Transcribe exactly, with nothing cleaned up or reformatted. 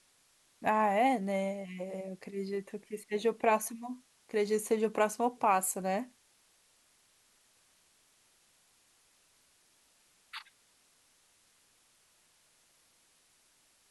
Ah, é, né, eu acredito que seja o próximo acredito que seja o próximo passo, né.